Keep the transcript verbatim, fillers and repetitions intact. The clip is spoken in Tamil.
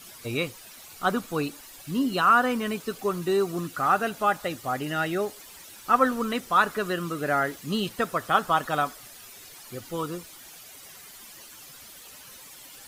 ஏயே, அது போய் நீ யாரை நினைத்து கொண்டு உன் காதல் பாட்டை பாடினாயோ அவள் உன்னை பார்க்க விரும்புகிறாள். நீ இஷ்டப்பட்டால் பார்க்கலாம். எப்போது?